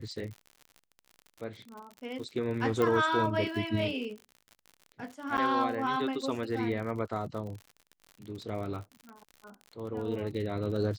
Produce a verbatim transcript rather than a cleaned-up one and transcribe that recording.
ऐसे। पर हाँ फिर उसकी मम्मी उसे अच्छा रोज हाँ फोन वही करती वही थी। वही अच्छा अरे वो हाँ वाला नहीं वहाँ जो मेरे तू को समझ उसकी रही है, कहानी। मैं बताता हूँ। दूसरा वाला। हाँ हाँ तो रोज हाँ वो लड़के जाता था घर